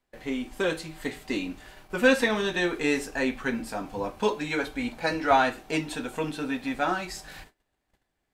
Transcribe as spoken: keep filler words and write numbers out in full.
P thirty fifteen. The first thing I'm going to do is a print sample. I've put the U S B pen drive into the front of the device.